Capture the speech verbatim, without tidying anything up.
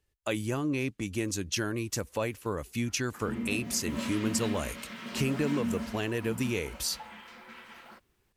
A young ape begins a journey to fight for a future for apes and humans alike. Kingdom of the Planet of the Apes.